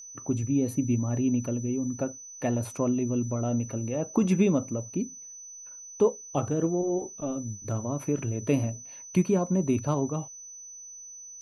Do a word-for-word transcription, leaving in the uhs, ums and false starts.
कुछ भी ऐसी बीमारी निकल गई, उनका कोलेस्ट्रॉल लेवल बड़ा निकल गया, कुछ भी मतलब कि, तो अगर वो अ, दवा फिर लेते हैं, क्योंकि आपने देखा होगा